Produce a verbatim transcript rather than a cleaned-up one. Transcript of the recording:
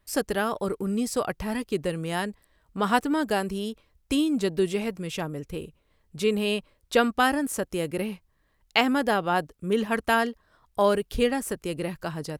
سترہ اور انیس سو اٹھارہ کے درمیان مہاتما گاندھی تین جدوجہد میں شامل تھے جنہیں چمپارن ستیہ گرہ، احمد آباد مل ہڑتال اور کھیڑا ستیہ گرہ کہا جاتا